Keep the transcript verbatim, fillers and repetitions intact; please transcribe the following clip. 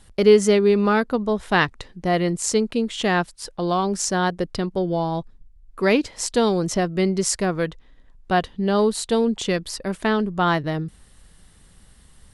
It is a remarkable fact that in sinking shafts alongside the temple wall, great stones have been discovered, but no stone chips are found by them.